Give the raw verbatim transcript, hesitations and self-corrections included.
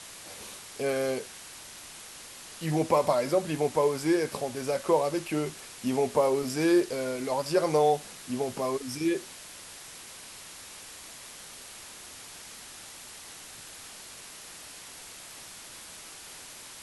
Euh, ils vont pas, par exemple, ils vont pas oser être en désaccord avec eux. Ils vont pas oser euh, leur dire non. Ils vont pas oser.